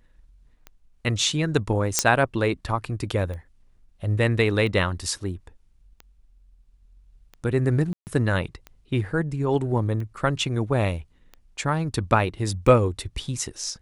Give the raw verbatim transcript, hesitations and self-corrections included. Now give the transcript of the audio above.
And she and the boy sat up late talking together, and then they lay down to sleep. But in the middle of the night, he heard the old woman crunching away, trying to bite his bow to pieces.